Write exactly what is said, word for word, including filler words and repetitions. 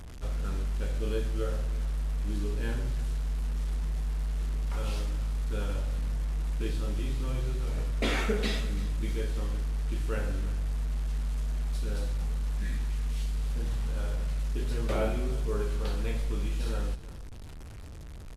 and calculate where we will end. And uh, based on these noises, uh, we get some different uh, uh, different values for the for the next position. And